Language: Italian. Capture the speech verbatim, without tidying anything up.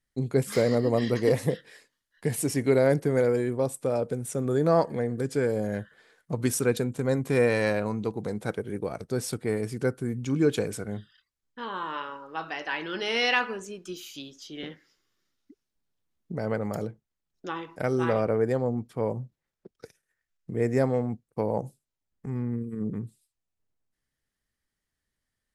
Questa è una domanda che questa sicuramente me l'avevi posta pensando di no, ma invece ho visto recentemente un documentario al riguardo. Adesso che si tratta di Giulio Cesare. Ah, vabbè, dai, non era così difficile. Beh, meno male. Vai, vai. Allora, vediamo un po'. Vediamo un po'. Mm,